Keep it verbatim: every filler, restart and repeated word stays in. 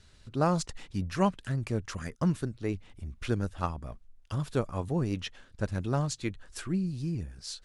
At last he dropped anchor triumphantly in Plymouth Harbour, after a voyage that had lasted three years.